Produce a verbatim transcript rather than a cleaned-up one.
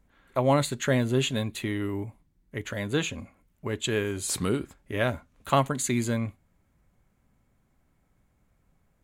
I want us to transition into a transition, which is... Smooth. Yeah. Conference season.